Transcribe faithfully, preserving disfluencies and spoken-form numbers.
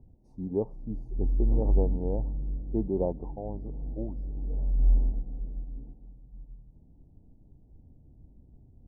si leur fils est seigneur d'Asnières et de la Grange Rouge.